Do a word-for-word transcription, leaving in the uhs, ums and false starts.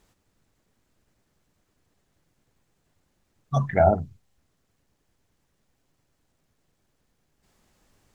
No, claro.